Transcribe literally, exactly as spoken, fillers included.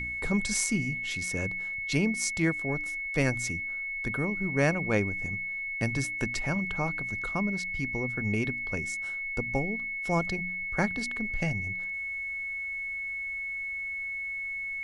"Come to see," she said, "James Steerforth's Fancy, the girl who ran away with him, and is the town talk of the commonest people of her native place, the bold, flaunting, practised companion